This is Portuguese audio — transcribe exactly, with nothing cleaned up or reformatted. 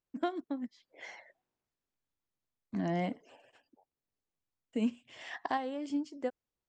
É. Sim. Aí a gente deu